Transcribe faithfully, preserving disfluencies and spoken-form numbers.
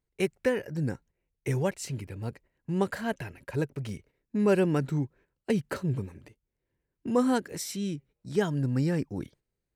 Actor ꯑꯗꯨꯅ ꯑꯦꯋꯥꯔꯗꯁꯤꯡꯒꯤꯗꯃꯛ ꯃꯈꯥ ꯇꯥꯅ ꯈꯜꯂꯛꯄꯒꯤ ꯃꯔꯝ ꯑꯗꯨ ꯑꯩ ꯈꯪꯕ ꯉꯝꯗꯦ꯫ ꯃꯍꯥꯛ ꯑꯁꯤ ꯌꯥꯝꯅ ꯃꯌꯥꯏ ꯑꯣꯏ꯫